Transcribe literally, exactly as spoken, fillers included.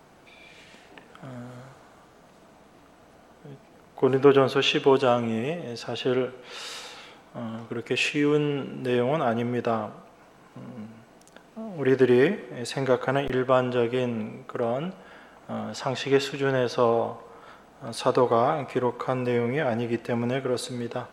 고린도전서 십오 장이 사실 그렇게 쉬운 내용은 아닙니다. 우리들이 생각하는 일반적인 그런 상식의 수준에서 사도가 기록한 내용이 아니기 때문에 그렇습니다.